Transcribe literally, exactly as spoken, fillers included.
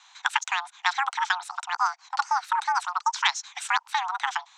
At such times, my helmet telephone was sent to my ear, and could hear simultaneously the beach flash, a slight sound in the telephone.